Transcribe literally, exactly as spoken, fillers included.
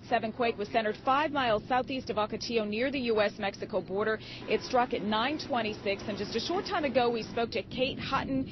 seven quake was centered five miles southeast of Ocotillo near the U S Mexico border. It struck at nine twenty-six, and just a short time ago we spoke to Kate Hutton.